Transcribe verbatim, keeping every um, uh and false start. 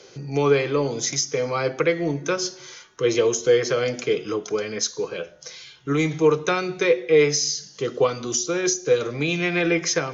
modelo, un sistema de preguntas, pues ya ustedes saben que lo pueden escoger. Lo importante es que cuando ustedes terminen el examen,